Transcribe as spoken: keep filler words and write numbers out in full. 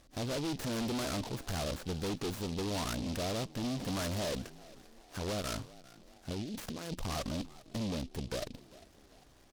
As I returned to my uncle's palace, the vapors of the wine got up into my head. However, I reached my apartment and went to bed.